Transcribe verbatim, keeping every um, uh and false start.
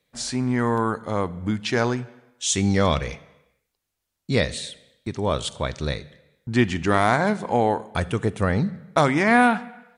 Signor uh, Buccelli? Signore. Yes, it was quite late. Did you drive, or...? I took a train. Oh, yeah?